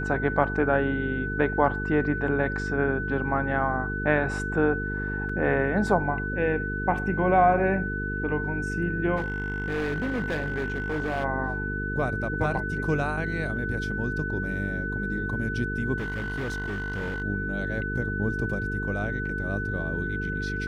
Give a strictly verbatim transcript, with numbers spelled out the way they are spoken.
che parte dai, dai quartieri dell'ex Germania Est, eh, insomma è particolare, te lo consiglio. Eh, dimmi te invece cosa... Guarda, cosa particolare parti? A me piace molto come, come, dire, come aggettivo, perché anch'io ascolto un rapper molto particolare che tra l'altro ha origini siciliane.